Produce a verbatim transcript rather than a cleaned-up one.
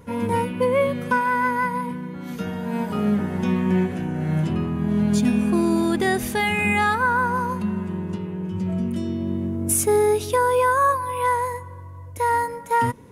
江湖的纷扰，自有永远等待。